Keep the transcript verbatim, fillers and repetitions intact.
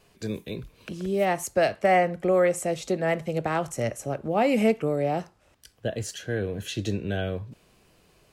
didn't we? Yes, but then Gloria says she didn't know anything about it. So, like, why are you here, Gloria? That is true, if she didn't know.